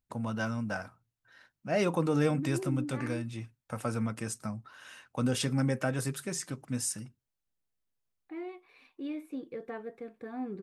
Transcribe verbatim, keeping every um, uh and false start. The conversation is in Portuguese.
Incomodar não dá. É eu quando eu leio um texto muito grande pra fazer uma questão. Quando eu chego na metade, eu sempre esqueci que eu comecei. É, e assim, eu tava tentando.